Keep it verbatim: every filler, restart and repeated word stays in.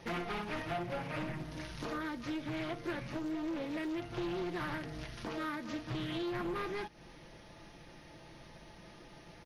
आज है प्रथम मिलन की रात, आज की अमर